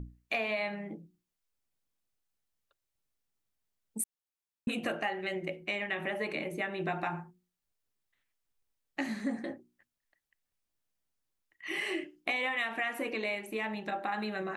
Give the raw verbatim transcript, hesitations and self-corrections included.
Em, y totalmente, era una frase que decía mi papá. Era una frase que le decía a mi papá a mi mamá